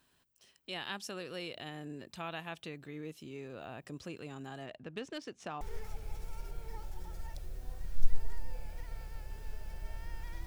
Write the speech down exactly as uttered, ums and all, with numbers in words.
Yeah, absolutely. And Todd, I have to agree with you uh, completely on that. Uh, the business itself...